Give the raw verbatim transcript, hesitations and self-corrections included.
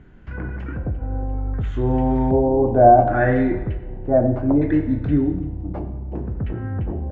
so that I can create a E Q